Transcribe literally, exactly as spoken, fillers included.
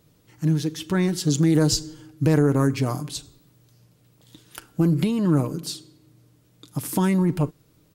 and whose experience has made us better at our jobs. When Dean Rhodes, a fine Republican,